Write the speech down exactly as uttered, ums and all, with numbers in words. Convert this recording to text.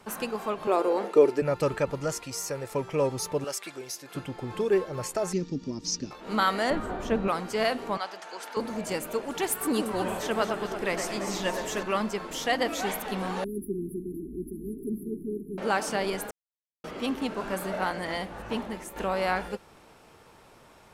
Podlaskiego folkloru. Koordynatorka podlaskiej sceny folkloru z Podlaskiego Instytutu Kultury Anastazja Popławska. Mamy w przeglądzie ponad dwieście dwadzieścia uczestników. Trzeba to podkreślić, że w przeglądzie przede wszystkim Podlasia jest pięknie pokazywany, w pięknych strojach.